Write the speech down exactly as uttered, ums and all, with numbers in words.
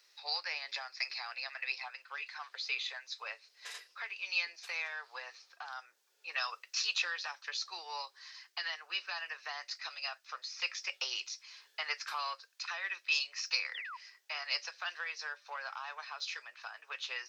whole day in Johnson County. I'm going to be having great conversations with credit unions there, with um, you know, teachers after school. And then we've got an event coming up from six to eight, and it's called Tired of Being Scared. And it's a fundraiser for the Iowa House Truman Fund, which is